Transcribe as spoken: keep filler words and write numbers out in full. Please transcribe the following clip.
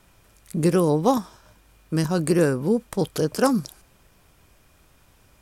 Grova, me har grøvo potetran.